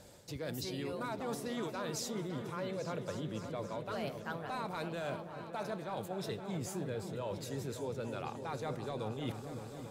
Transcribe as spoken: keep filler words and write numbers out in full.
几个 M C U， 那六四一五当然细粒，它因为它的本益比比较高，当然大盘的大家比较有风险意识的时候，其实说真的啦，大家比较容易